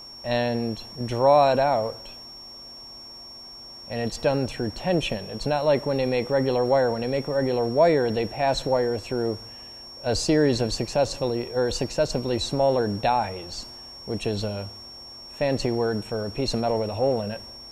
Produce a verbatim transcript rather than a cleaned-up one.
and draw it out. And it's done through tension. It's not like when they make regular wire. When they make regular wire, they pass wire through a series of successfully or successively smaller dies, which is a fancy word for a piece of metal with a hole in it.